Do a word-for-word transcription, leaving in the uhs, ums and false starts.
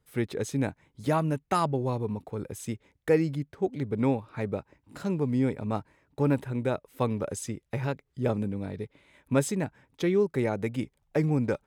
fridge ꯑꯁꯤꯅ ꯌꯥꯝꯅ ꯇꯥꯕ ꯋꯥꯕ ꯃꯈꯣꯜ ꯑꯁꯤ ꯀꯔꯤꯒꯤ ꯊꯣꯛꯂꯤꯕꯅꯣ ꯍꯥꯏꯕ ꯈꯪꯕ ꯃꯤꯑꯣꯏ ꯑꯃ ꯀꯣꯟꯅꯊꯪꯗ ꯐꯪꯕ ꯑꯁꯤ ꯑꯩꯍꯥꯛ ꯌꯥꯝꯅ ꯅꯨꯡꯉꯥꯏꯔꯦ; ꯃꯁꯤꯅ ꯆꯌꯣꯜ ꯀꯌꯥꯗꯒꯤ ꯑꯩꯉꯣꯟꯗ